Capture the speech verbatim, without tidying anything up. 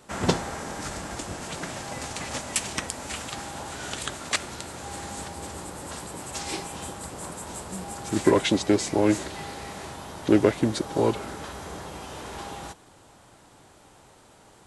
The production's now slowing. No vacuums applied.